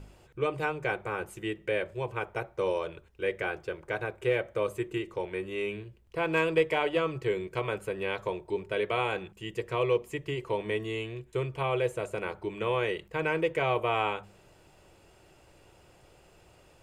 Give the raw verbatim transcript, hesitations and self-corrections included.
รวมทั้งการประหารชีวิตแบบหัวพัดตัดตอนและการจำกัดหัดแคบต่อสิทธิของแม่หญิงท่านางได้กล่าวย้ำถึงคำมั่นสัญญาของกลุ่มตาลิบานที่จะเคารพสิทธิของแม่หญิงชนเผ่าและศาสนากลุ่มน้อยท่านางได้กล่าวว่า